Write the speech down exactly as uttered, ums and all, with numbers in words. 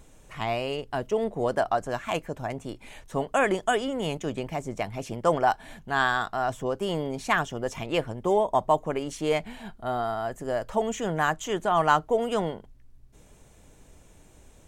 台呃中国的呃这个骇客团体从二零二一年就已经开始展开行动了。那呃锁定下手的产业很多哦，包括了一些呃这个通讯啦、制造啦、公用